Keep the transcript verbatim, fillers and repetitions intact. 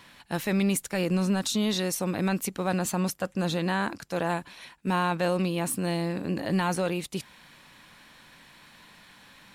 feministka jednoznačne, že som emancipovaná samostatná žena, ktorá má veľmi jasné názory v tých